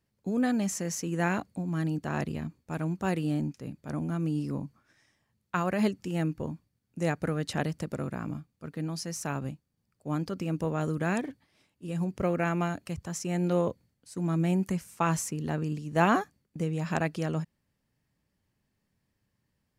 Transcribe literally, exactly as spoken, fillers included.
una necesidad humanitaria para un pariente, para un amigo, ahora es el tiempo de aprovechar este programa, porque no se sabe cuánto tiempo va a durar y es un programa que está haciendo sumamente fácil la habilidad de viajar aquí a los